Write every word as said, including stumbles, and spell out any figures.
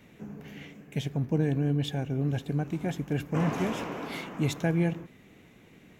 que se compone de nueve mesas redondas temáticas y tres ponencias y está abierto